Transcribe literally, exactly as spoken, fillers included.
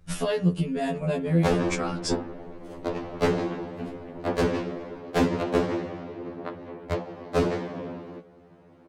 Fine-looking man when I marry him, Trot.